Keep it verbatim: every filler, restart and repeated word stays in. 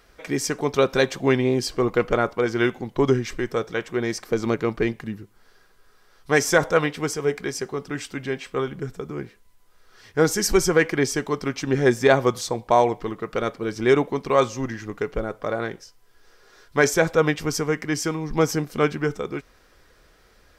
Crescer contra o Atlético Goianiense pelo Campeonato Brasileiro, com todo respeito ao Atlético Goianiense, que faz uma campanha incrível. Mas certamente você vai crescer contra o Estudiantes pela Libertadores. Eu não sei se você vai crescer contra o time reserva do São Paulo pelo Campeonato Brasileiro ou contra o Azures no Campeonato Paranaense. Mas certamente você vai crescer numa semifinal de Libertadores.